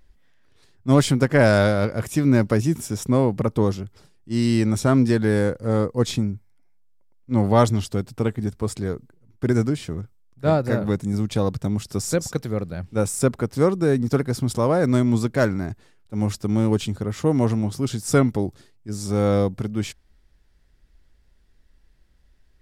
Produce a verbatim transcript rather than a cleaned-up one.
Ну, в общем, такая активная позиция снова про то же. И на самом деле э, очень ну, важно, что этот трек идет после предыдущего. Да, как, да. Как бы это ни звучало, потому что... Сцепка с... твердая. Да, сцепка твердая, не только смысловая, но и музыкальная. Потому что мы очень хорошо можем услышать сэмпл из э, предыдущего.